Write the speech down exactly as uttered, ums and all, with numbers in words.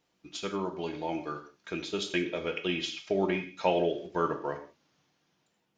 considerably longer, consisting of at least forty caudal vertebrae.